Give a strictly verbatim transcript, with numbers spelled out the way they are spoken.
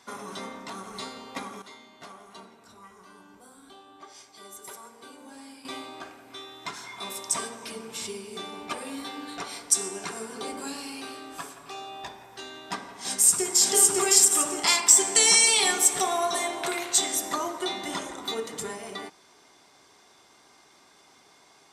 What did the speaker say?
Stitched up bricks from accidents, falling bridges, broken bill with the drag.